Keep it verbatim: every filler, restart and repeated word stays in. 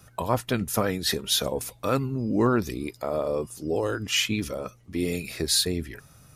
often finds himself unworthy of Lord Shiva being his savior.